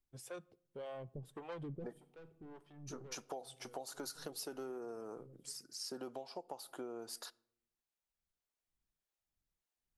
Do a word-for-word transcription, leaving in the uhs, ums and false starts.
sept, bah, parce que moi, de base, je suis pas trop film Tu, tu d'horreur. penses, tu penses que Scream c'est le, c'est c'est le bon choix parce que Scream